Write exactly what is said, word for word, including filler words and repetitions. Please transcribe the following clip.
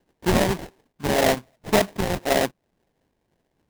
Here's the chapter of